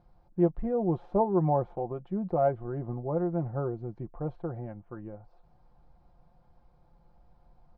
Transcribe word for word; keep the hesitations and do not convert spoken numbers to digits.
The appeal was so remorseful that Jude's eyes were even wetter than hers as he pressed her hand for yes.